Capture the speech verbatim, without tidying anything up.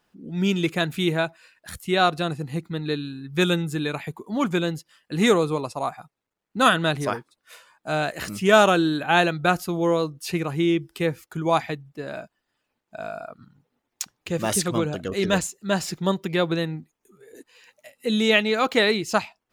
ومين اللي كان فيها، اختيار جوناثان هيكمان للفيلنز اللي راح يكون مو الفيلنز الهيروز والله صراحة نوعا ما الهيروز آه اختيار العالم باتل وورلد شيء رهيب، كيف كل واحد آه آه كيف كيف أقولها اي ماس ماسك منطقة وبعدين اللي يعني اوكي اي صح